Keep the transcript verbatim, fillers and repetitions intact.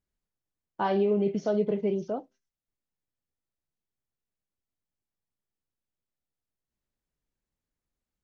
Hai un episodio preferito?